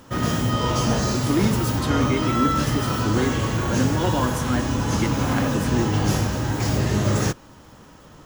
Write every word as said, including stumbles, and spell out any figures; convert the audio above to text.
Police was interrogating witnesses of the rape when a mob outside began to fight with Lily.